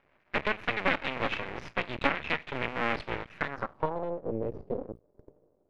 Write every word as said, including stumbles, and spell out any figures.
The good thing about English is that you don't have to memorize where things are all in this form.